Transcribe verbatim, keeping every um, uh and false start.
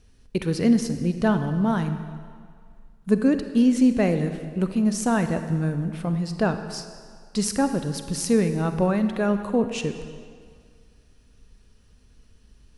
It was innocently done on mine. The good, easy bailiff, looking aside at the moment from his ducks, discovered us pursuing our boy and girl courtship.